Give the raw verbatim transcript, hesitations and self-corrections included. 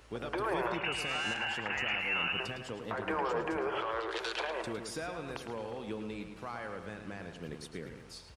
With up to fifty percent national travel and potential international travel. To excel in this role, you'll need prior event management experience.